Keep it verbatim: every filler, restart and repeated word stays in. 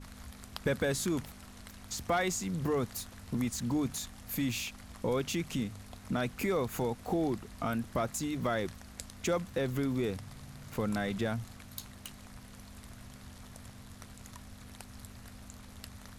pepper soup, spicy broth with goat, fish or chicken na cure for cold and party vibe. Chop everywhere for Naija.